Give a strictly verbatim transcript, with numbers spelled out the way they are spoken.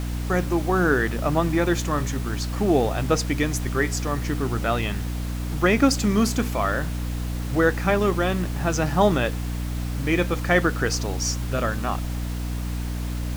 Spread the word among the other stormtroopers. Cool, and thus begins the Great Stormtrooper Rebellion. Rey goes to Mustafar, where Kylo Ren has a helmet made up of kyber crystals that are not.